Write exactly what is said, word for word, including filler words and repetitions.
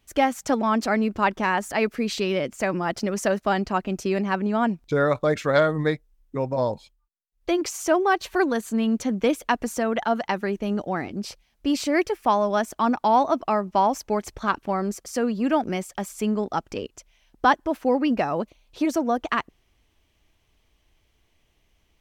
guest to launch our new podcast. I appreciate it so much. And it was so fun talking to you and having you on. Sarah, thanks for having me. Go Vols. Thanks so much for listening to this episode of Everything Orange. Be sure to follow us on all of our Vol Sports platforms so you don't miss a single update. But before we go, here's a look at